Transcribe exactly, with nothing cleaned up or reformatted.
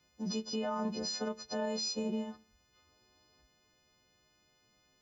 дикий ангел сорок вторая серия.